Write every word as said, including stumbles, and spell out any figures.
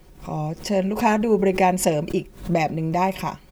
ขอเชิญลูกค้าดูบริการเสริมอีกแบบหนึ่งได้ค่ะ